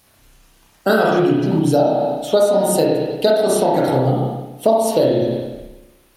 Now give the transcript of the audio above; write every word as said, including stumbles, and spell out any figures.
un rue de Poulouza, soixante-sept, quatre cent quatre-vingts, Forstfeld